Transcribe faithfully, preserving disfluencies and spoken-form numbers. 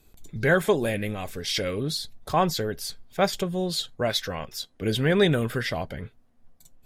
Barefoot Landing offers shows, concerts, festivals, restaurants, but is mainly known for shopping.